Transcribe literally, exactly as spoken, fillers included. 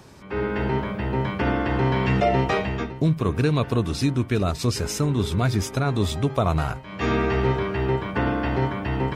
Um programa produzido pela Associação dos Magistrados do Paraná.